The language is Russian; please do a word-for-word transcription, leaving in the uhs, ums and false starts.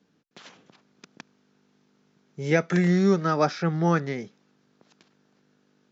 я плюю на ваши money